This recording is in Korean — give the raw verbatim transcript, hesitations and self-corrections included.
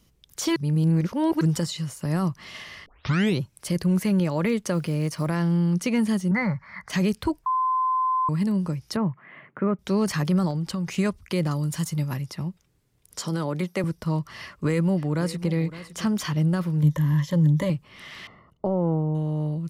칠 미밍으로 문자 주셨어요. 불, 제 동생이 어릴 적에 저랑 찍은 사진을 자기 톡 해놓은 거 있죠? 그것도 자기만 엄청 귀엽게 나온 사진을 말이죠. 저는 어릴 때부터 외모 몰아주기를 외모 몰아주기. 참 잘했나 봅니다 하셨는데 어